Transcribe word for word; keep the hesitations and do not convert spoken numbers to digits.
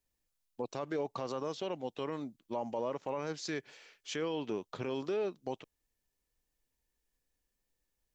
O tabii o kazadan sonra motorun lambaları falan hepsi şey oldu, kırıldı. Motor